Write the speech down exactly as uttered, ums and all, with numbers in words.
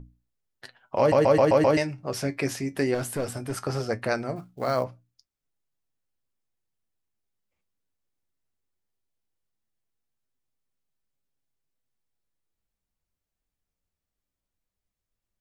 Oye, oye, oye, oye, o sea que sí te llevaste bastantes cosas de acá, ¿no? Wow.